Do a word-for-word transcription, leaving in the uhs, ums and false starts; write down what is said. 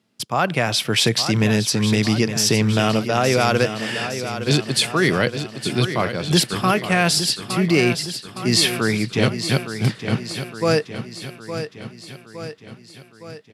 podcast for sixty podcast minutes and maybe get the same amount of value out of it. it. It's free, right? It's this free, podcast. Right? This podcast to date is free. Yep, yep, yep, yep, yep. But, but, but, but,